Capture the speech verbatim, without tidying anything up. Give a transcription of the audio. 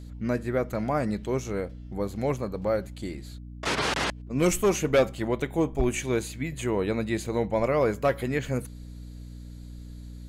на девятое мая они тоже, возможно, добавят кейс. Ну что ж, ребятки, вот такое вот получилось видео. Я надеюсь, оно вам понравилось. Да, конечно...